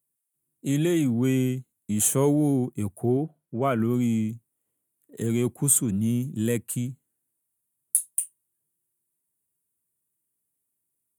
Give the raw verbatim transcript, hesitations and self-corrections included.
Ilé-ìwé ìṣòwò Èkó wà lórí erékùṣù ní Lekki.